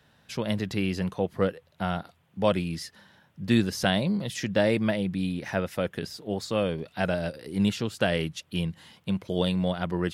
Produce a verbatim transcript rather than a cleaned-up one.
entities and corporate uh, bodies do the same? Should they maybe have a focus also at an initial stage in employing more Aboriginal